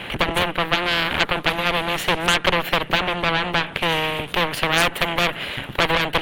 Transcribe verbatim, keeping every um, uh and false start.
que también pues van a acompañar en ese macro certamen de bandas que, que se va a extender pues durante